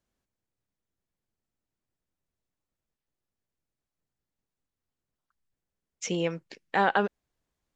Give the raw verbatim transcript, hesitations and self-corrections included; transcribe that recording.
Sí, em- a,